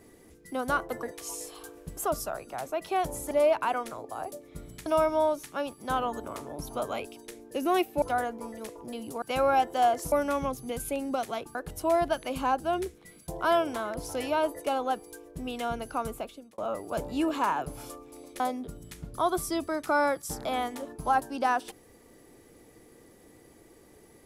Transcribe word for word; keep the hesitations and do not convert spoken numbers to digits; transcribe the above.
No, not the Greeks. So sorry, guys. I can't today. I don't know why. The normals, I mean, not all the normals, but like, there's only four started in New York. They were at the four normals missing, but like, Arc Tour that they had them. I don't know. So you guys gotta let me know in the comment section below what you have. And all the super carts and Black B Dash.